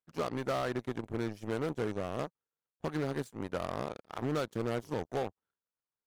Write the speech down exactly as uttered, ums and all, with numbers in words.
협조합니다. 이렇게 좀 보내주시면은 저희가 확인을 하겠습니다. 아무나 전화할 수는 없고